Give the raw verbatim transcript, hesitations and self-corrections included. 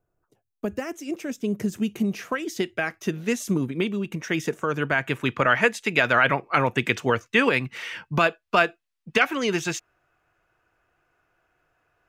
But that's interesting because we can trace it back to this movie. Maybe we can trace it further back if we put our heads together. I don't I don't think it's worth doing. But but definitely there's a